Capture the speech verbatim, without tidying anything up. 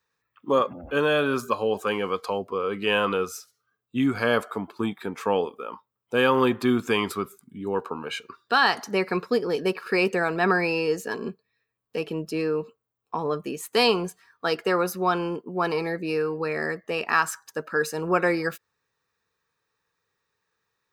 Well, and that is the whole thing of a tulpa, again, is you have complete control of them. They only do things with your permission. But they're completely, they create their own memories and they can do all of these things. Like there was one one interview where they asked the person, what are your